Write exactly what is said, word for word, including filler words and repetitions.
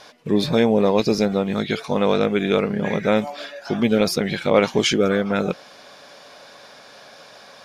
روزهای ملاقات زندانیها که خانواده‌ام به دیدارم میآمدند خوب میدانستم که خبر خوشی برایم ندارند.